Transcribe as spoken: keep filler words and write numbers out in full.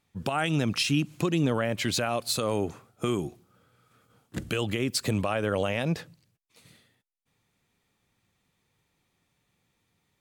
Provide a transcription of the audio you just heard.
buying them cheap, putting the ranchers out so who? Bill Gates can buy their land?